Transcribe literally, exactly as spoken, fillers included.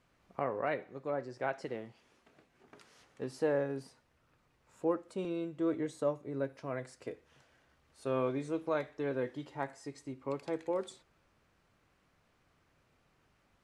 Alright, look what I just got today. It says fourteen do-it-yourself electronics kit. So these look like they're the Geek Hack sixty prototype boards.